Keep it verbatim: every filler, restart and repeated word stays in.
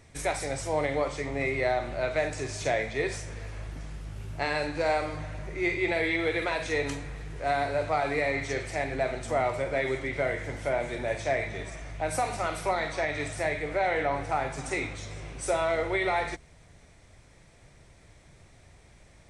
Discussing this morning, watching the um, uh, Ventus changes, and um, you, you know, you would imagine uh, that by the age of ten, eleven, twelve that they would be very confirmed in their changes. And sometimes flying changes take a very long time to teach. So we like to